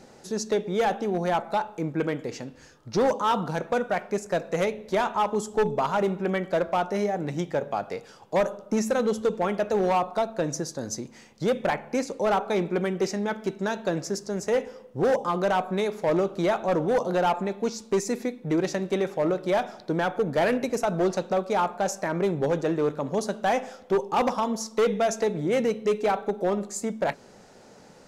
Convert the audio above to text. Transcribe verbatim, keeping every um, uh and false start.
दूसरी स्टेप ये आती है वो है आपका इंप्लीमेंटेशन। जो आप घर पर प्रैक्टिस करते हैं क्या आप उसको बाहर इंप्लीमेंट कर पाते हैं या नहीं कर पाते। और तीसरा दोस्तों पॉइंट आता है वो आपका कंसिस्टेंसी। ये प्रैक्टिस और आपका इंप्लीमेंटेशन में आप कितना कंसिस्टेंस है वो अगर आपने फॉलो किया और वो अगर आपने कुछ स्पेसिफिक ड्यूरेशन के लिए फॉलो किया तो मैं आपको गारंटी के साथ बोल सकता हूं कि आपका स्टैमरिंग बहुत जल्दी ओवरकम हो सकता है। तो अब हम स्टेप बाय स्टेप ये देखते हैं कि आपको कौन सी प्रैक्टिस